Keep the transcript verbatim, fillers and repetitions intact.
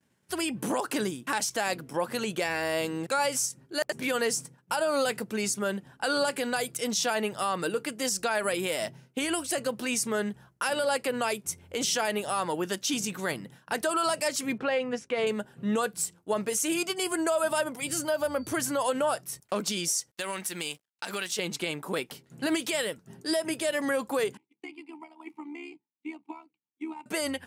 to eat broccoli. Hashtag broccoli gang. Guys, let's be honest. I don't look like a policeman. I look like a knight in shining armor. Look at this guy right here. He looks like a policeman. I look like a knight in shining armor with a cheesy grin. I don't look like I should be playing this game. Not one bit. See, he didn't even know if I'm a, he doesn't know if I'm a prisoner or not. Oh, jeez. They're on to me. I gotta change game quick. Let me get him. Let me get him real quick. You think you can run away from me? You punk? You have been